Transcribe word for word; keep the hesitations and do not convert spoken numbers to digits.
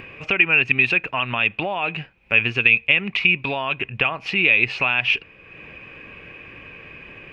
thirty minutes of music on my blog by visiting mtblog dot c a slash